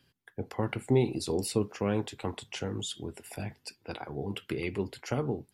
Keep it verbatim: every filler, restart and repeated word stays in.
A part of me is also trying to come to terms with the fact that I won't be able to travel